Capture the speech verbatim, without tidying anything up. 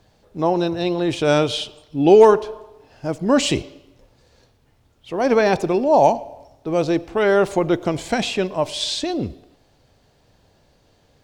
known in English as Lord, have mercy. So right away after the law, there was a prayer for the confession of sin.